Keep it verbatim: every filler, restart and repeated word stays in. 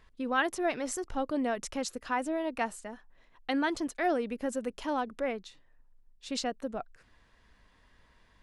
He wanted to write Missus Polk a note to catch the Kaiser in Augusta, and luncheons early because of the Kellogg Bridge. She shut the book.